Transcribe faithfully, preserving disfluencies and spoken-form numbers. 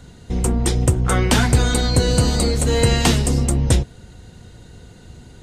I'm not gonna lose this.